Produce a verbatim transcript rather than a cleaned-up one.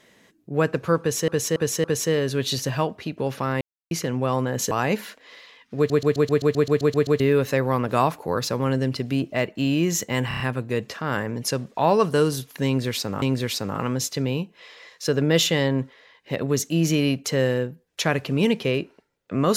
what the purpose is, which is to help people find peace and wellness in life, which would do if they were on the golf course. I wanted them to be at ease and have a good time. And so all of those things are synonymous, things are synonymous to me. So the mission was easy to try to communicate, most